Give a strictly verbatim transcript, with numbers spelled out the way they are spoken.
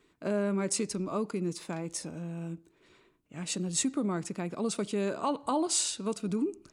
Uh, maar het zit hem ook in het feit... Uh, ja, als je naar de supermarkten kijkt, alles wat, je, al, alles wat we doen...